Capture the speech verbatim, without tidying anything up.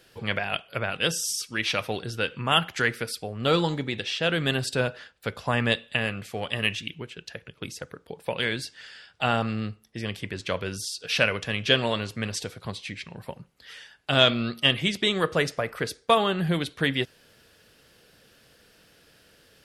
about about this reshuffle is that Mark Dreyfus will no longer be the Shadow Minister for Climate and for Energy, which are technically separate portfolios. Um, he's going to keep his job as Shadow Attorney General and as Minister for Constitutional Reform. Um, and he's being replaced by Chris Bowen, who was previously